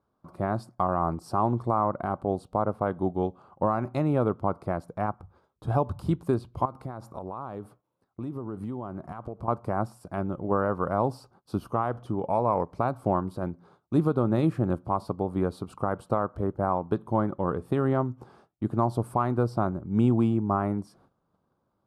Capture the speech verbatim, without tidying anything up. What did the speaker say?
Podcasts are on SoundCloud, Apple, Spotify, Google, or on any other podcast app. To help keep this podcast alive, leave a review on Apple Podcasts and wherever else. Subscribe to all our platforms and leave a donation if possible via Subscribestar, PayPal, Bitcoin, or Ethereum. You can also find us on MeWe, Minds,